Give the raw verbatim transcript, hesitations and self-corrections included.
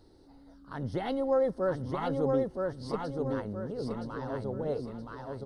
On January first, January first, sixty-nine million miles away.